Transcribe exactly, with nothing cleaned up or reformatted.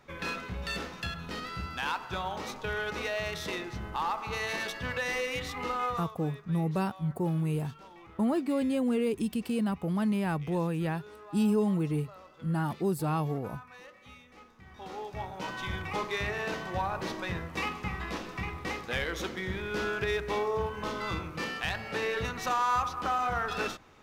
Akụ n'ụba nke onwe ya. O nweghị onye nwere ikike ịnapụ nwanne ya abụọ ya ihe o nwere na ụzọ aghụghọ. There's a beautiful moon and millions of stars.